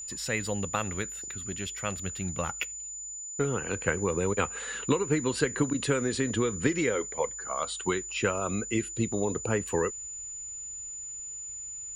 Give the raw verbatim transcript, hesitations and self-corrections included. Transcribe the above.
It saves on the bandwidth because we're just transmitting black. Right, okay, well, there we are. A lot of people said, could we turn this into a video podcast, which, um, if people want to pay for it,